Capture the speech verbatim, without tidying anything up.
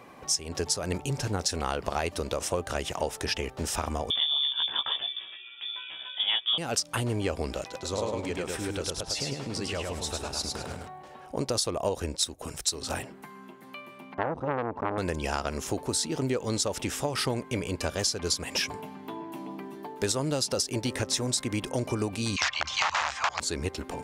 Jahrzehnte zu einem international breit und erfolgreich aufgestellten Pharma- Mehr als einem Jahrhundert sorgen wir dafür, dass Patienten sich auf uns verlassen können. Und das soll auch in Zukunft so sein. Auch in den kommenden Jahren fokussieren wir uns auf die Forschung im Interesse des Menschen. Besonders das Indikationsgebiet Onkologie steht hierbei für uns im Mittelpunkt.